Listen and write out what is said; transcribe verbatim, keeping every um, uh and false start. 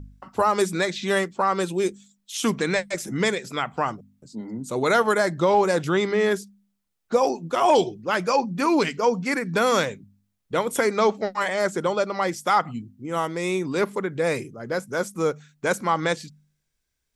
promised. Next year ain't promised. We shoot, the next minute's not promised. Mm-hmm. So whatever that goal, that dream is, go, go. Like, go do it. Go get it done. Don't take no for an answer. Don't let nobody stop you. You know what I mean? Live for the day. Like, that's that's the that's my message